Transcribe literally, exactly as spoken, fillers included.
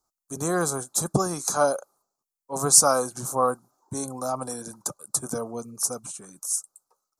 Veneers are typically cut oversize before being laminated into their wooden substrates.